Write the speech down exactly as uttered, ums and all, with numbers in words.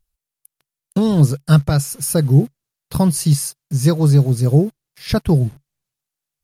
onze impasse Sagot, trente-six, zéro zéro zéro, Châteauroux